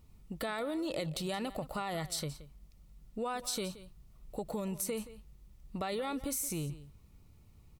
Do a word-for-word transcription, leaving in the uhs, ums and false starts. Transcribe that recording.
Garo ni aduane kwakwa yache. Wache, kokonte, bayram pesi.